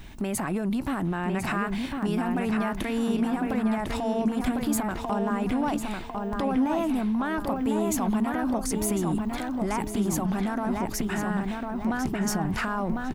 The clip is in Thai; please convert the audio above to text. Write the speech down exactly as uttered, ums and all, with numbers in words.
เมษายนที่ผ่านมานะคะมีทั้งปริญญาตรีมีทั้งปริญญาโทมีทั้งที่สมัครออนไลน์ด้วยตัวเลขเนี่ยมากกว่าปีสองพันห้าร้อยหกสิบสี่และปีสองพันห้าร้อยหกสิบห้ามากเป็นสองเท่า